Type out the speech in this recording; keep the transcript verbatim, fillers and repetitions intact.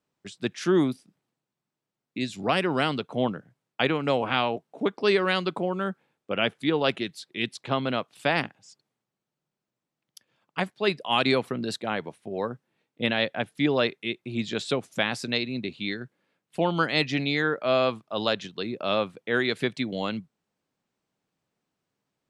The truth is right around the corner. I don't know how quickly around the corner, but I feel like it's it's coming up fast. I've played audio from this guy before, and I, I feel like it, he's just so fascinating to hear. Former engineer of, allegedly, of Area fifty-one,